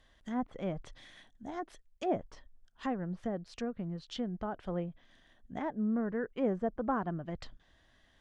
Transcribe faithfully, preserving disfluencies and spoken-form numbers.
"That's it. That's it," Hiram said, stroking his chin thoughtfully. "That murder is at the bottom of it."